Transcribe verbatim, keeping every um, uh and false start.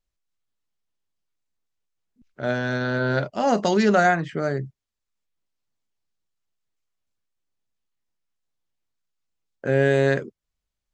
اه, آه طويلة يعني شوية. آه